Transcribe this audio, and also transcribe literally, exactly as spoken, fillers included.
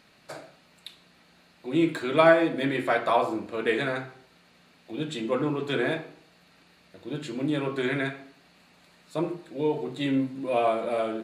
有影去来 maybe five thousand per day na, cũng chìm vào luôn từ này, cũng chìm một nhiều luôn từ này, some 我我chìm呃呃